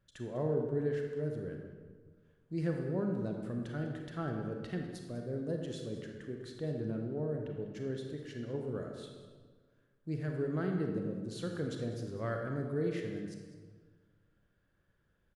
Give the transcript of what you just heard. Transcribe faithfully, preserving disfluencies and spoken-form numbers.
To our British brethren, we have warned them from time to time of attempts by their legislature to extend an unwarrantable jurisdiction over us. We have reminded them of the circumstances of our emigration and